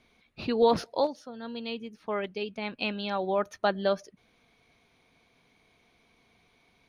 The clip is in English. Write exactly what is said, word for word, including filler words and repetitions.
He was also nominated for a Daytime Emmy Award but lost.